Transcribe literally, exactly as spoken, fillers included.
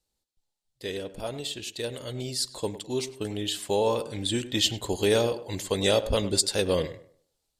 Der Japanische Sternanis kommt ursprünglich vor im südlichen Korea und von Japan bis Taiwan.